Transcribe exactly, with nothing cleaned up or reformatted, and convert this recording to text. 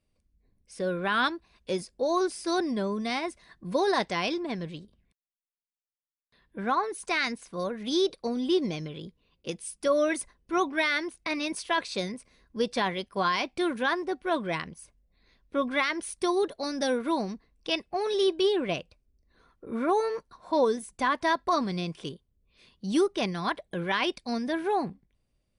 So RAM is also known as volatile memory. ROM stands for read-only memory. It stores programs and instructions which are required to run the programs. Programs stored on the ROM can only be read. ROM holds data permanently. You cannot write on the ROM.